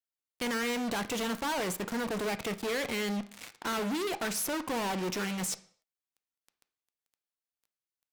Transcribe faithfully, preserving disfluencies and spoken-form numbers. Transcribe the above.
And I am Doctor Jenna Flowers, the clinical director here, and uh, we are so glad you're joining us